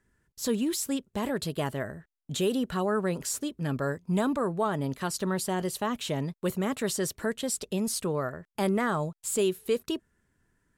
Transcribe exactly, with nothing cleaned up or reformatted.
so you sleep better together. J D Power ranks Sleep Number number one in customer satisfaction with mattresses purchased in-store. And now, save fifty percent